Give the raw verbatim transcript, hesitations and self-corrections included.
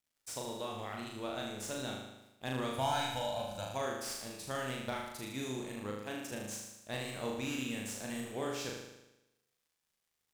sallallahu alaihi wa alihi wasallam, and revival of the hearts and turning back to you in repentance and in obedience and in worship.